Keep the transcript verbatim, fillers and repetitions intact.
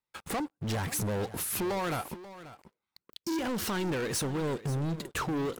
from Jacksonville, Florida. E L Finder is a real neat tool